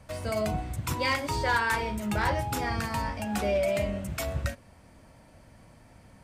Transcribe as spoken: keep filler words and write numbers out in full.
So, yan siya. Yan yung balot niya. And then,